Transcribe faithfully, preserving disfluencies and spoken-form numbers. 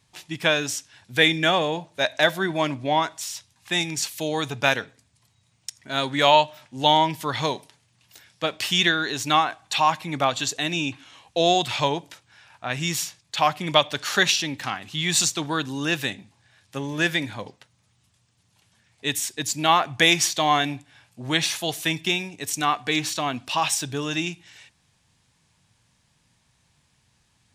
because they know that everyone wants things for the better. Uh, we all long for hope. But Peter is not talking about just any old hope. Uh, he's talking about the Christian kind. He uses the word living, the living hope. It's, it's not based on wishful thinking. It's not based on possibility.